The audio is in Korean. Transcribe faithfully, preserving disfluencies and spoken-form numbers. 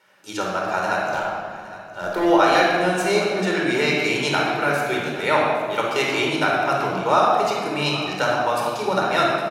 이전만 가능합니다. 또 아이알피는 세액 공제를 위해 개인이 납입을 할 수도 있는데요. 이렇게 개인이 납입한 돈과 퇴직금이 일단 한번 섞이고 나면